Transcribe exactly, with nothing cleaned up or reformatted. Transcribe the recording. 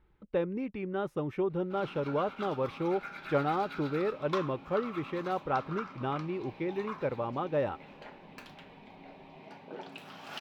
તેમની ટીમના સંશોધનના શરૂઆતના વર્ષો ચણા, તુવેર અને મગફળી વિશેના પ્રાથમિક જ્ઞાનની ઉકેલણી કરવામાં ગયા.